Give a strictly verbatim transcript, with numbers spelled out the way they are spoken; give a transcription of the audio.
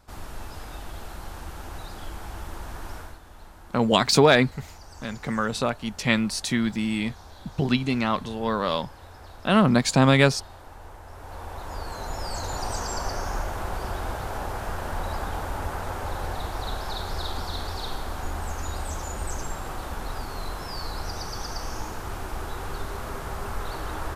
And walks away. And Komurasaki tends to the bleeding out Zoro. I don't know, next time I guess.